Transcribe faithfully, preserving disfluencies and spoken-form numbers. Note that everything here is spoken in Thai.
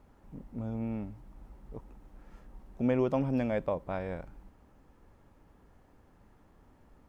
มึงกูไม่รู้ต้องทำยังไงต่อไปอ่ะ